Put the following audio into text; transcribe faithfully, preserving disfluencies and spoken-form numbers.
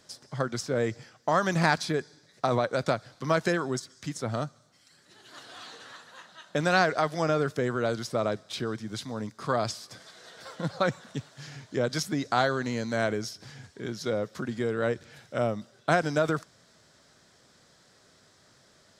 hard to say. Arm and Hatchet, I like that thought. But my favorite was Pizza, huh? And then I, I have one other favorite I just thought I'd share with you this morning, Crust. Like, yeah, just the irony in that is, is uh, pretty good, right? Um, I had another